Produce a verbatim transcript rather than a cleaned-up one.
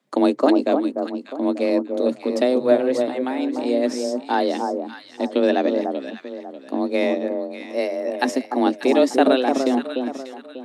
como icónica, muy icónica. Como que tú escucháis Where is my mind y es, ah, ya, el club de la pelea. Como que eh, haces como al tiro esa relación.